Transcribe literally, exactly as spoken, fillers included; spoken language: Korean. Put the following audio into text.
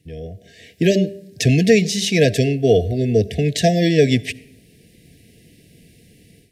이런 전문적인 지식이나 정보 혹은 뭐 통찰력이